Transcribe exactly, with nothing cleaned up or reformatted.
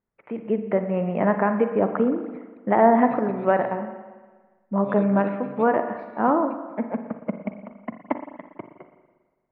كتير جدا يعني، انا كان عندي في يقين لا انا هاكل الورقة. ما هو كان ملفوف ورقة اه.